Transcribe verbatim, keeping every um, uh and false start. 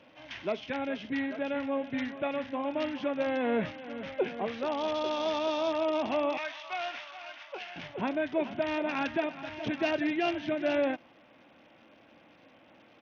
لشکرش بیدره و بیشتر و سامان شده. الله اکبر. همه گفتن عجب چه جریان شده.